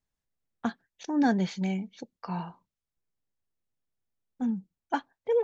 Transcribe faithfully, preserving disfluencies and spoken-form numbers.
あ、そうなんですね。そっか。うん。あ、で